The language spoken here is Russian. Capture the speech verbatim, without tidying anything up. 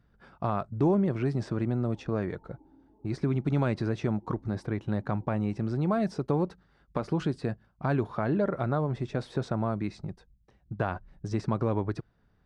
о доме в жизни современного человека. Если вы не понимаете, зачем крупная строительная компания этим занимается, то вот послушайте Алю Халлер, она вам сейчас все сама объяснит. Да, здесь могла бы быть